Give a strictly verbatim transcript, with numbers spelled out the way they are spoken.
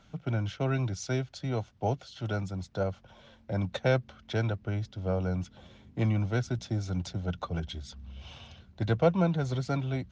help in ensuring the safety of both students and staff, and curb gender-based violence in universities and TVET colleges. The department has recently